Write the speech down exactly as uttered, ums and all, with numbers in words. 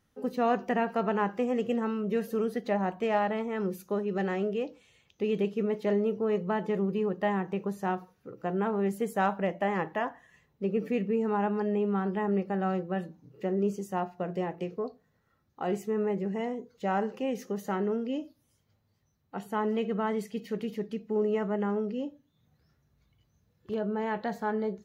कुछ और तरह का बनाते हैं, लेकिन हम जो शुरू से चढ़ाते आ रहे हैं हम उसको ही बनाएंगे। तो ये देखिए, मैं चलनी को एक बार ज़रूरी होता है आटे को साफ़ करना। वैसे साफ़ रहता है आटा, लेकिन फिर भी हमारा मन नहीं मान रहा है। हमने कहा लाओ एक बार चलनी से साफ़ कर दें आटे को। और इसमें मैं जो है चाल के इसको सानूंगी और सानने के बाद इसकी छोटी छोटी पूड़ियाँ बनाऊंगी। ये अब मैं आटा सानने